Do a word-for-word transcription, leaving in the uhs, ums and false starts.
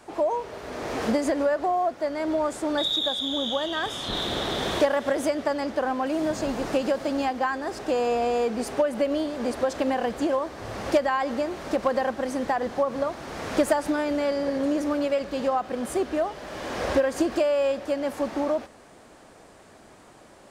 Desde luego tenemos unas chicas muy buenas que representan el Torremolinos y que yo tenía ganas que después de mí, después que me retiro, queda alguien que pueda representar el pueblo, quizás no en el mismo nivel que yo a principio, pero sí que tiene futuro.